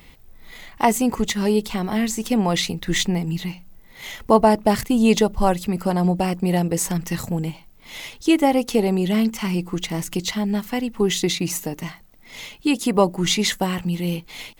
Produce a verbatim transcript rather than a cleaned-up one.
از این کوچه های کم ارزی که ماشین توش نمیره. با بدبختی یه جا پارک میکنم و بعد میرم به سمت خونه. یه در کرمی رنگ ته کوچه است که چند نفری پشتش ایستادن. یکی با گوشیش ور میره،